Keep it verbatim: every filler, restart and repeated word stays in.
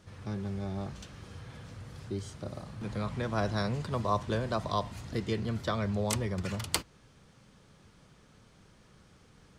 năng vista được ngọc nếu vài tháng nó bọp lớn đập ọp thì tiền nhâm trong ngày mua để cầm cái đó